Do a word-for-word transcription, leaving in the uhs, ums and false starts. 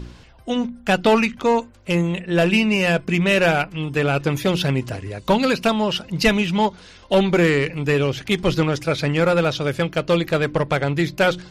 un católico en la línea primera de la atención sanitaria. Con él estamos ya mismo, hombre de los equipos de Nuestra Señora de la Asociación Católica de Propagandistas,